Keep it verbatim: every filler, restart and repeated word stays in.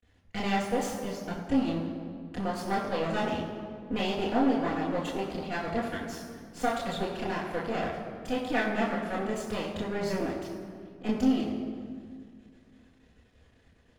And as this is a theme, the most likely of any, nay, the only one on which we can have a difference, such as we cannot forgive, take care never from this day to resume it. Indeed,